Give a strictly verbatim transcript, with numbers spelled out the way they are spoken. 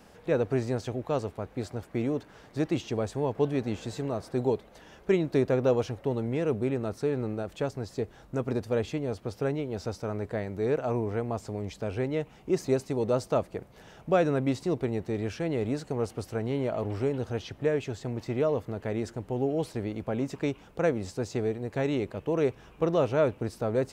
ряда президентских указов, подписанных в период с две тысячи восьмого по две тысячи семнадцатый год. Принятые тогда Вашингтоном меры были нацелены, на, в частности, на предотвращение распространения со стороны ка эн дэ эр оружия массового уничтожения и средств его доставки. Байден объяснил принятые решения риском распространения оружейных расщепляющихся материалов на Корейском полуострове и политикой правительства Северной Кореи, которые продолжают представлять